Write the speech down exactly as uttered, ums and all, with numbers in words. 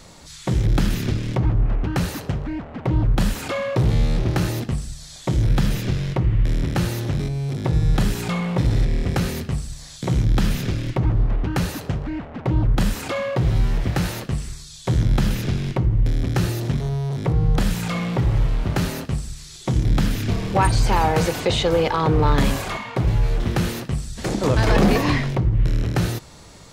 Watchtower is officially online. Hello. I love you.